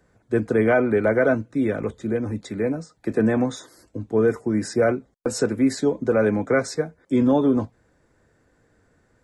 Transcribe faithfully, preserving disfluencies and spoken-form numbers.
de entregarle la garantía a los chilenos y chilenas que tenemos un poder judicial al servicio de la democracia y no de unos